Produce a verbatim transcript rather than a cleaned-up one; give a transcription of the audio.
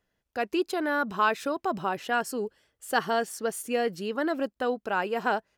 कतिचन भाषोपभाषासु सः स्वस्य जीवनवृत्तौ प्रायः